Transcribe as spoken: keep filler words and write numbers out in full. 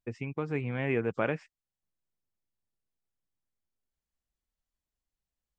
De cinco a seis y medio, ¿te parece?